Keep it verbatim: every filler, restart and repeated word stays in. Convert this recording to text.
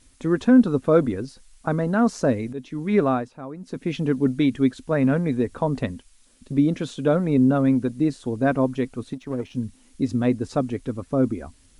To return to the phobias, I may now say that you realize how insufficient it would be to explain only their content, to be interested only in knowing that this or that object or situation is made the subject of a phobia.